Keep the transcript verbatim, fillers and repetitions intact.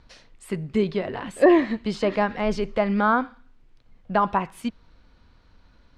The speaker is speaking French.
c'est dégueulasse. Puis j'étais comme, hey, j'ai tellement d'empathie.